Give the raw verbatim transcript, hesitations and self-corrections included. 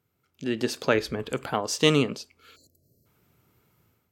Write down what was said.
the displacement of Palestinians.